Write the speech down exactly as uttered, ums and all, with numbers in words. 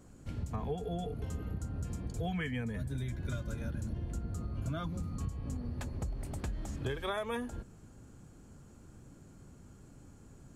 हाँ वो वो वो मेरिया ने आज लेट कराता यार है ना आपको लेट कराया मैं